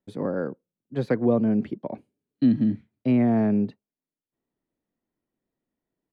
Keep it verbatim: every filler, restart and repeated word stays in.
or just like well-known people. Mm-hmm. And